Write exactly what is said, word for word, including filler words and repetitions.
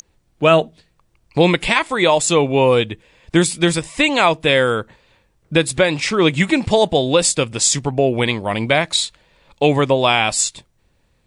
Well, well, McCaffrey also would. There's there's a thing out there that's been true. Like, you can pull up a list of the Super Bowl winning running backs over the last